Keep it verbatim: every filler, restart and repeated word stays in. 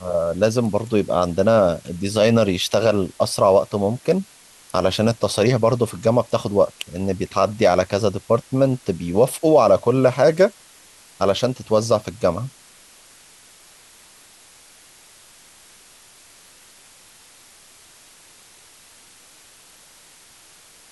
آه، لازم برضو يبقى عندنا الديزاينر يشتغل أسرع وقت ممكن، علشان التصاريح برضو في الجامعة بتاخد وقت، لأن بيتعدي على كذا ديبارتمنت بيوافقوا على كل حاجة علشان تتوزع في الجامعة.